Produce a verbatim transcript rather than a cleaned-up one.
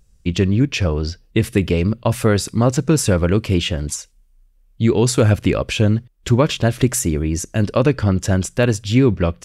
region you chose if the game offers multiple server locations. You also have the option to watch Netflix series and other content that is geo-blocked